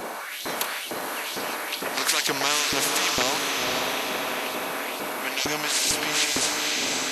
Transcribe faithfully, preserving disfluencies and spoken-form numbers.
Looks like a male and a female. Monogamous species.